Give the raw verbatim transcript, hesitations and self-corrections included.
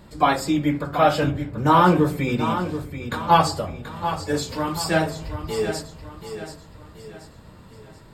by C B Percussion, non-graffiti, non-graffiti, custom. This drum set is